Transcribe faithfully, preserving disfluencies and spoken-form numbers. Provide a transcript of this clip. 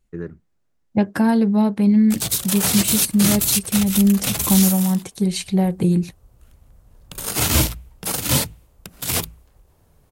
ederim. Ya galiba benim geçmişi sünger çekemediğim tek konu romantik ilişkiler değil.